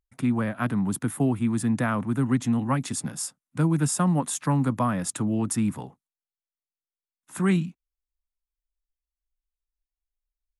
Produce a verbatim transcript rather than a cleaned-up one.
exactly where Adam was before he was endowed with original righteousness, though with a somewhat stronger bias towards evil. three.